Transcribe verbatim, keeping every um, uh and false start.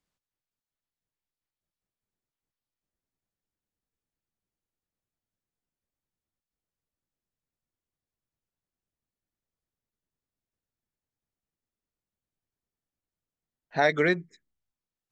هاجريد.